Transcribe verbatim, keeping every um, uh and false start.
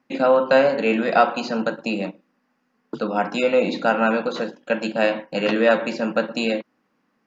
लिखा होता है रेलवे आपकी संपत्ति है, तो भारतीयों ने इस कारनामे को सच कर दिखाया, रेलवे आपकी संपत्ति है।